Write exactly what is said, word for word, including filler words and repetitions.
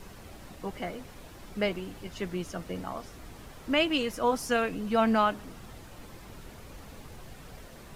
Okay, maybe it should be something else. Maybe it's also you're not